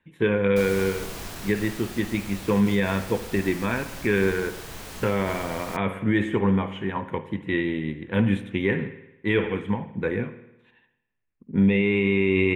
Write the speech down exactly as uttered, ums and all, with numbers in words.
Il euh, y a des sociétés qui sont mises à importer des masques. Euh, ça a afflué sur le marché en quantité industrielle, et heureusement d'ailleurs. Mais